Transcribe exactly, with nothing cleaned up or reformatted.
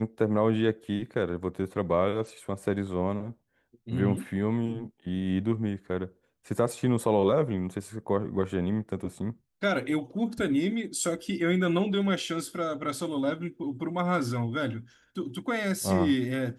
terminar o dia aqui, cara, vou ter trabalho, assistir uma sériezona, ver um Uhum. filme e dormir, cara. Você tá assistindo o Solo Leveling? Não sei se você co- gosta de anime tanto assim. Cara, eu curto anime, só que eu ainda não dei uma chance pra, pra Solo Leveling por, por uma razão, velho. Tu, tu Ah, conhece. é,